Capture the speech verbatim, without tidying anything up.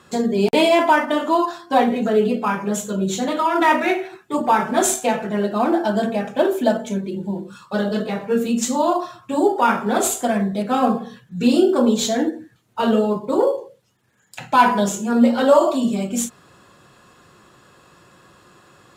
दे रहे हैं पार्टनर को तो एंट्री बनेगी partners commission account debit to partners capital account अगर कैपिटल फ्लक्चुएटिंग हो, और अगर कैपिटल फिक्स हो to partners current account being commission aloe to partners. हमने अलो की है किस